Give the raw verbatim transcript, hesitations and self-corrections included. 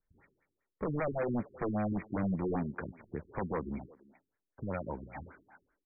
pozwalając komuś głęboko, swobodnie, kara ognia.